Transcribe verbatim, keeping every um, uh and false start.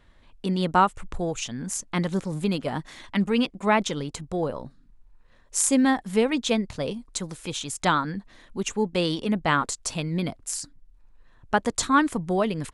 in the above proportions and a little vinegar, and bring it gradually to boil. Simmer very gently till the fish is done, which will be in about ten minutes. But the time for boiling of